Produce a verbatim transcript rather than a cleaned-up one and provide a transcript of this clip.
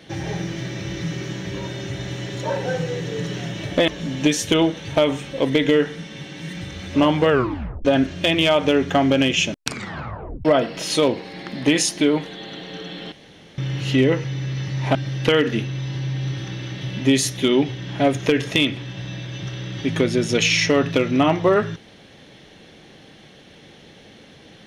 And these two have a bigger number than any other combination. Right, so these two here have thirty. These two have thirteen because it's a shorter number.